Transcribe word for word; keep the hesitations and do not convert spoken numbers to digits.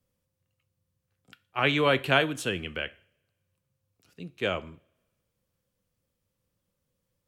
Are you okay with seeing him back? I think um,